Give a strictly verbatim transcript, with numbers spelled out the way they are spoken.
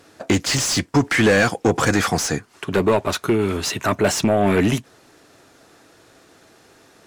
est-il si populaire auprès des Français ? Tout d'abord parce que c'est un placement littéraire.